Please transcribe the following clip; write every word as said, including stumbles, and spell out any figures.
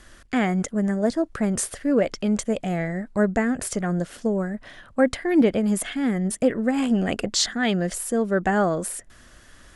And when the little prince threw it into the air, or bounced it on the floor, or turned it in his hands, it rang like a chime of silver bells.